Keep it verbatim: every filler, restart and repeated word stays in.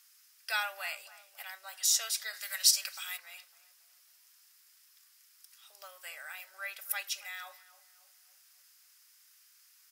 got away, and I'm like so scared they're gonna sneak up behind me. Hello there, I am ready to fight you now.